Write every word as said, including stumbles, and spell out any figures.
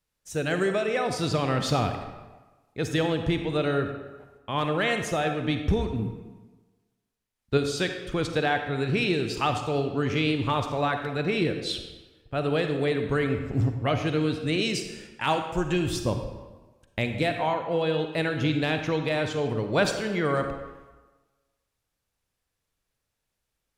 Then everybody else is on our side. I guess the only people that are on Iran's side would be Putin, the sick, twisted actor that he is, hostile regime, hostile actor that he is. By the way, the way to bring Russia to his knees, outproduce them and get our oil, energy, natural gas over to Western Europe